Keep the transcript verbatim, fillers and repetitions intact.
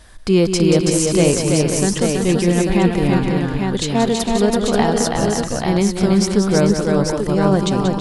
Deity of the state was a central figure in a pantheon, which had its political aspects and influenced the growth of local theology.